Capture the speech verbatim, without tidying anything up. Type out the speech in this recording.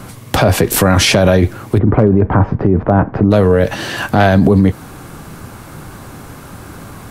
perfect for our shadow. We can play with the opacity of that to lower it um, when we